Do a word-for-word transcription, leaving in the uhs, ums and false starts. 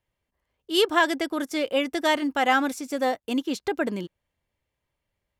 ഈ ഭാഗത്തെക്കുറിച്ച് എഴുത്തുകാരൻ പരാമർശിച്ചത് എനിക്ക് ഇഷ്ടപ്പെടുന്നില്ല.